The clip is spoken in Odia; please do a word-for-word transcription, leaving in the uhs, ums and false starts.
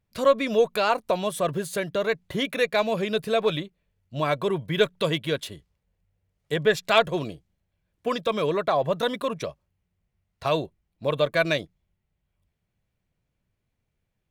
ଏଥର ବି ମୋ' କାର୍ ତମ ସର୍ଭିସ୍ ସେଣ୍ଟରରେ ଠିକ୍‌ରେ କାମ ହେଇନଥିଲା ବୋଲି ମୁଁ ଆଗରୁ ବିରକ୍ତ ହେଇକି ଅଛି । ଏବେ ଷ୍ଟାର୍ଟ ହଉନି, ପୁଣି ତମେ ଓଲଟା ଅଭଦ୍ରାମି କରୁଚ । ଥାଉ, ମୋର ଦରକାର ନାଇଁ ।